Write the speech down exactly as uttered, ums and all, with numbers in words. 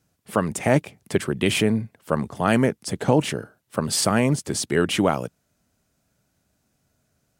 From tech to tradition, from climate to culture, from science to spirituality.